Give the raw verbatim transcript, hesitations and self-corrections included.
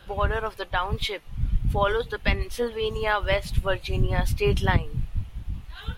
border of the township follows the Pennsylvania-West Virginia state line.